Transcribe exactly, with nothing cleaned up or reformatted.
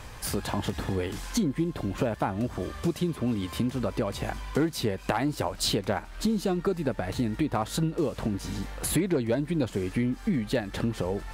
此尝试突围。禁军统帅范文虎不听从李廷芝的调遣，而且胆小怯战，荆襄各地的百姓对他深恶痛疾。随着援军的水军愈见成熟，